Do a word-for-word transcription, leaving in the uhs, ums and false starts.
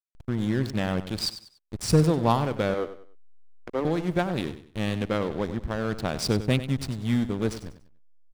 three years now, it just it says a lot about about what you value and about what you prioritize. So thank you to you, the listener.